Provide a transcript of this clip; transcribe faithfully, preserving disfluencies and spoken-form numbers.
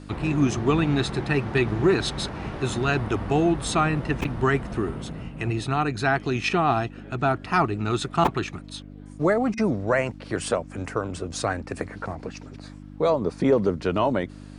He whose willingness to take big risks has led to bold scientific breakthroughs, and he's not exactly shy about touting those accomplishments. Where would you rank yourself in terms of scientific accomplishments? Well, in the field of genomics,